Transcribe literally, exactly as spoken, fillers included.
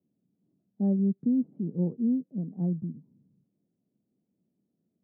L U P, C O E, and I B.